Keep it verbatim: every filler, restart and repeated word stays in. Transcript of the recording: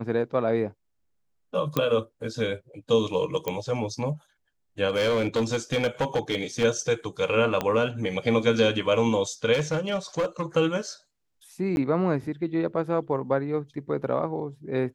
sería de toda la vida. No, claro, ese todos lo, lo conocemos, ¿no? Ya veo, entonces tiene poco que iniciaste tu carrera laboral. Me imagino que has ya llevar unos tres años, cuatro tal vez. Sí, vamos a decir que yo ya he pasado por varios tipos de trabajos. Eh,